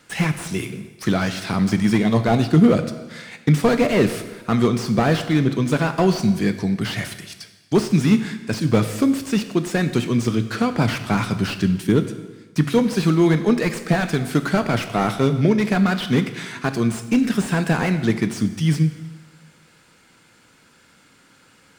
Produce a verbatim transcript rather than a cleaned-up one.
Herz legen. Vielleicht haben Sie diese ja noch gar nicht gehört. In Folge elf haben wir uns zum Beispiel mit unserer Außenwirkung beschäftigt. Wussten Sie, dass über fünfzig Prozent durch unsere Körpersprache bestimmt wird? Diplompsychologin und Expertin für Körpersprache Monika Matschnick hat uns interessante Einblicke zu diesem